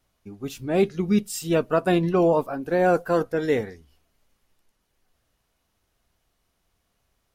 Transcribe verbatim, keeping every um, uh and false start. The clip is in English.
which made Luigi a brother-in-law of Andrea Cardarelli.